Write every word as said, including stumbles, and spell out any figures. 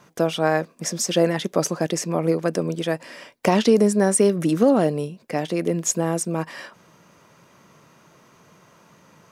to, že myslím si, že aj naši poslucháči si mohli uvedomiť, že každý jeden z nás je vyvolený, každý jeden z nás má